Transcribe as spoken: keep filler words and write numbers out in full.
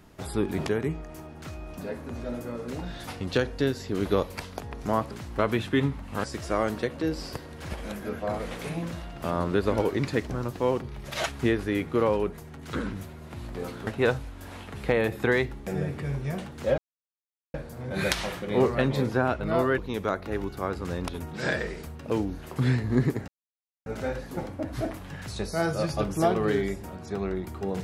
Absolutely dirty. Injectors gonna go in. Injectors, here we got mark rubbish bin, six R injectors. And divide it in. Um, there's a whole intake manifold. Here's the good old right here, K O three. And then, yeah. Yeah. And then pop it in. Oh, engine's out, and no. We're talking about cable ties on the engine. Hey. Oh. The best one. It's just uh, auxiliary, auxiliary coolant.